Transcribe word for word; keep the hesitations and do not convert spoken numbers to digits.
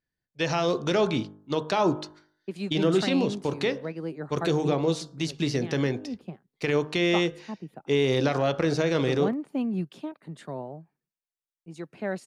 dejado groggy, knockout. Y no lo hicimos. ¿Por qué? Porque jugamos displicentemente. Creo que eh, la rueda de prensa de Gamero